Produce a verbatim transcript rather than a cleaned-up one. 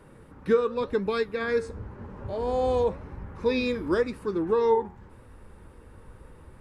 Good looking bike, guys. All clean, ready for the road.